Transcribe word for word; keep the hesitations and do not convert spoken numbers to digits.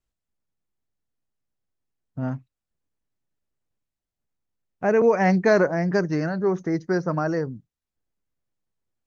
हाँ। अरे वो एंकर एंकर चाहिए ना जो स्टेज पे संभाले।